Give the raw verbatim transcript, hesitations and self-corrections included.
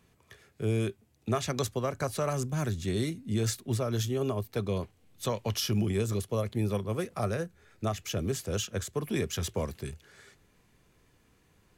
nasza gospodarka coraz bardziej jest uzależniona od tego, co otrzymuje z gospodarki międzynarodowej, ale nasz przemysł też eksportuje przez porty.